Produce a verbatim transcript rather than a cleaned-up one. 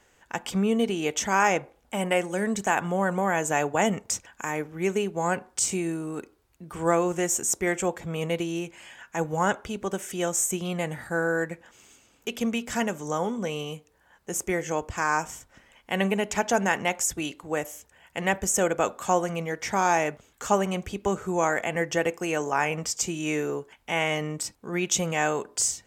a community, a tribe. And I learned that more and more as I went. I really want to grow this spiritual community. I want people to feel seen and heard. It can be kind of lonely, the spiritual path. And I'm going to touch on that next week with an episode about calling in your tribe, calling in people who are energetically aligned to you, and reaching out